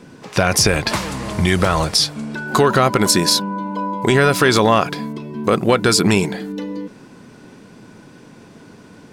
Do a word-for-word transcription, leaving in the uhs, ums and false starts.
That's it. New Balance. Core competencies. We hear that phrase a lot, but what does it mean?